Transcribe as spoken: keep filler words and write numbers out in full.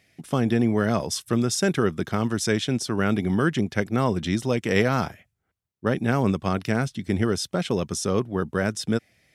find anywhere else from the center of the conversation surrounding emerging technologies like A I. Right now on the podcast, you can hear a special episode where Brad Smith